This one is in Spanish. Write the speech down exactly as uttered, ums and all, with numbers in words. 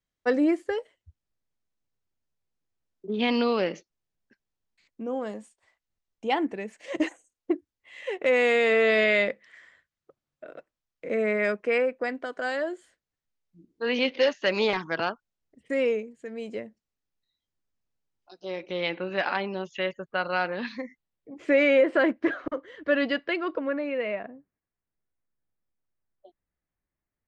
¿Cuál dijiste? Dije nubes. Nubes. Diantres. eh, eh, ok, cuenta otra vez. Tú dijiste semillas, ¿verdad? Sí, semilla. Ok, ok, entonces, ay, no sé, esto está raro. Sí, exacto. Pero yo tengo como una idea.